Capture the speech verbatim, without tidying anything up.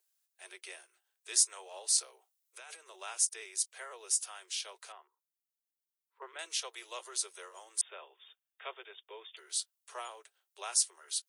And again, this know also, that in the last days perilous times shall come. For men shall be lovers of their own selves, covetous boasters, proud, blasphemers,